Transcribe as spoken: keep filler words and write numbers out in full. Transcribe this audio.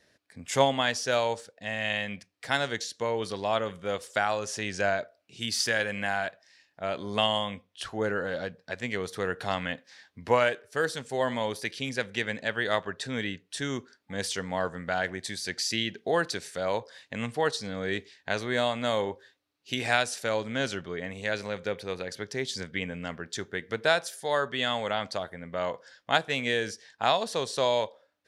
control myself and kind of expose a lot of the fallacies that he said in that uh, long Twitter, I, I think it was Twitter comment. But first and foremost, the Kings have given every opportunity to Mister Marvin Bagley to succeed or to fail. And unfortunately, as we all know, he has failed miserably, and he hasn't lived up to those expectations of being the number two pick. But that's far beyond what I'm talking about. My thing is, I also saw